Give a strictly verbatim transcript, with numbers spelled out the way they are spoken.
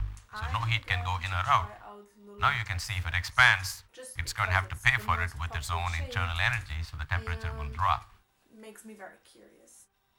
so no heat can go in or out. Now you can see if it expands, it's going to have to pay for it with its own internal energy, so the temperature will drop. Makes me very curious.